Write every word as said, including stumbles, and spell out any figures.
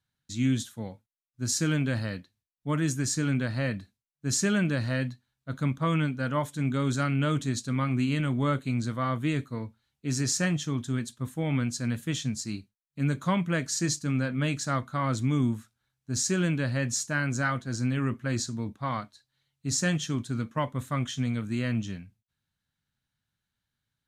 is used for. The cylinder head. What is the cylinder head? The cylinder head, a component that often goes unnoticed among the inner workings of our vehicle, is essential to its performance and efficiency. In the complex system that makes our cars move, the cylinder head stands out as an irreplaceable part, essential to the proper functioning of the engine.